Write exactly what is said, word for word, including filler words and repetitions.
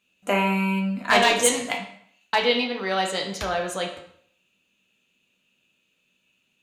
Dang. I and did I didn't, the same thing. I didn't even realize it until I was like